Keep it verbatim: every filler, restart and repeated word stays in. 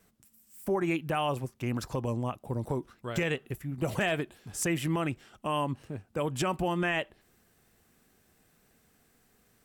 forty-eight dollars with Gamers Club Unlocked, quote unquote. Right. Get it. If you don't have it, it saves you money. Um, they'll jump on that.